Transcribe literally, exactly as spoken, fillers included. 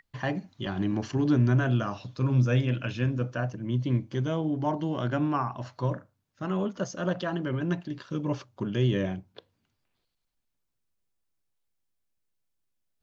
حاجة يعني المفروض ان انا اللي هحط لهم زي الاجندة بتاعت الميتنج كده وبرضو اجمع افكار. فانا قلت اسألك يعني بما انك ليك خبرة في الكلية يعني.